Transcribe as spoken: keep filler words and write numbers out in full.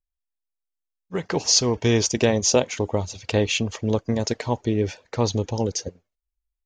Rick also appears to gain sexual gratification from looking at a copy of "Cosmopolitan".